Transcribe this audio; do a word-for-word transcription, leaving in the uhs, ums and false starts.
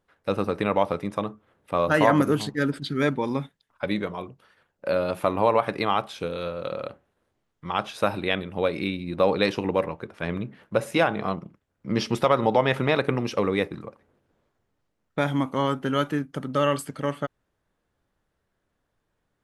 تلاتة وتلاتين اربعة وتلاتين سنه، لا يا عم فصعب ما ان تقولش هو. كده، لسه شباب والله. حبيبي يا معلم. آه، فاللي هو الواحد ايه ما عادش آه، ما عادش سهل يعني ان هو ايه يدور يلاقي شغل بره وكده، فاهمني؟ بس يعني آه، مش مستبعد الموضوع مية في المية، لكنه مش اولوياتي دلوقتي. فاهمك اه، دلوقتي انت بتدور على استقرار.